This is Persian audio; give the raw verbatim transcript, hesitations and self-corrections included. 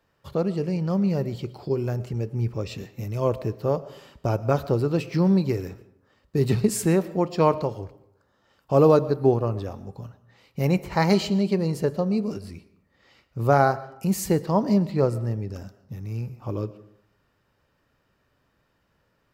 ساختار جلوی اینا میاری که کلا تیمت میپاشه. یعنی آرتتا بدبخت تازه داشت جون میگیره، به جای صفر خورد چهار تا خورد، حالا باید بهت بحران جمع بکنه. یعنی تهش اینه که به این سه تا میبازی و این سه تا هم امتیاز نمیدن. یعنی حالا